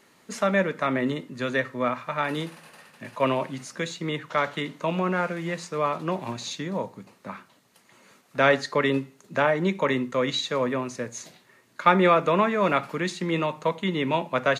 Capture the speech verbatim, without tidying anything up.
治めるためにジョゼフは母に、この慈しみ深き友なるイエスはの詩を送った。第一コリン第二コリント一章四節、神はどのような苦しみの時にも私